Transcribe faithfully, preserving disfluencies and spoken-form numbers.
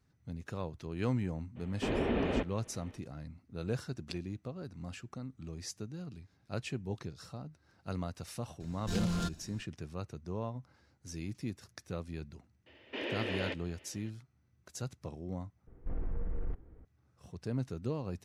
ונקרא אותו יום יום במשך חודש, לא עצמתי עין, ללכת בלי להיפרד, משהו כאן לא הסתדר לי. עד שבוקר אחד, על מעטפה חומה בין החריצים של תיבת הדואר, זיהיתי את כתב ידו. כתב יד לא יציב, קצת פרוע. חותמת הדואר הייתה